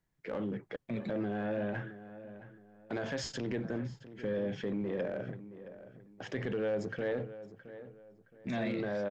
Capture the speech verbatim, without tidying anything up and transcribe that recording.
اقول لك انا انا فاشل جدا في في اني افتكر ذكريات. عشان ايوه.